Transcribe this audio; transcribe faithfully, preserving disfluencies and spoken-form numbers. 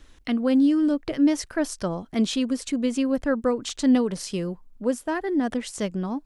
And when you looked at Miss Crystal and she was too busy with her brooch to notice you, was that another signal?